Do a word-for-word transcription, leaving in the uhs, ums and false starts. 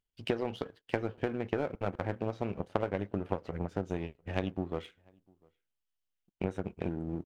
في كذا مس... كذا فيلم كده انا بحب مثلا اتفرج عليه كل فتره، يعني مثلا زي هاري بوتر مثلا.